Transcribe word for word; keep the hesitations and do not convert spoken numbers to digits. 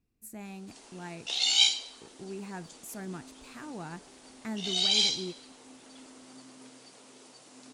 saying, like, we have so much power, and the way that we